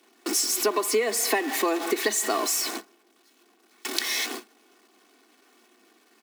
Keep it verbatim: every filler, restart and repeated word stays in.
strabasiøs ferd for de fleste av oss.